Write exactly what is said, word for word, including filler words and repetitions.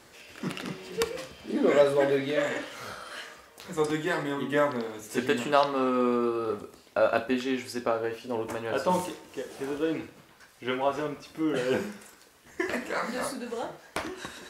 Il est le rasoir de guerre. Rasoir de guerre, mais on garde. C'est peut-être une arme euh, A P G, je sais pas, vérifier dans l'autre manuel. Attends, Kézadrine, je vais me raser un petit peu là. Dessous de bras.